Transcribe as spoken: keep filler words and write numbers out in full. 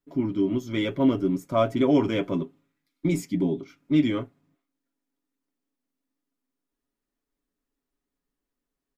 kurduğumuz ve yapamadığımız tatili orada yapalım. Mis gibi olur. Ne diyor?